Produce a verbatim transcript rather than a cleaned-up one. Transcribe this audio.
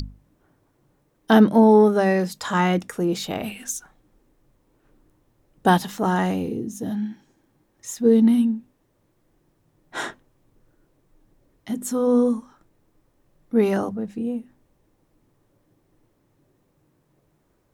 I'm all those tired cliches. Butterflies and swooning. It's all real with you.